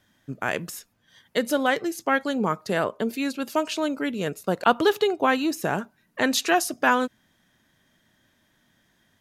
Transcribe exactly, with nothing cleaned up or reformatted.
vibes. It's a lightly sparkling mocktail infused with functional ingredients like uplifting guayusa and stress balance.